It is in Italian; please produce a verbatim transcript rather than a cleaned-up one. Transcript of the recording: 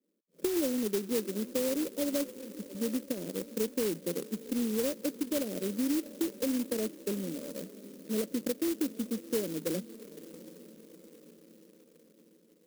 Solo uno dei due genitori aveva il compito di educare, proteggere, istruire e tutelare i diritti e gli interessi del minore. Nella più frequente istituzione della